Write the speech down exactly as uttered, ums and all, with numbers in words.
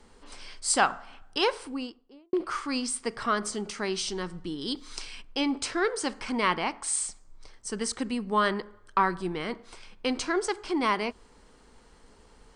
So if we increase the concentration of B, in terms of kinetics, so this could be one argument, in terms of kinetics,